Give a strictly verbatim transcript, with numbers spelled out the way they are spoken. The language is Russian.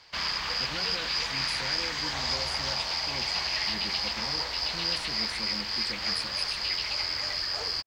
Однако Швейцария будет голосовать против любых поправок на несогласованных путем консенсуса.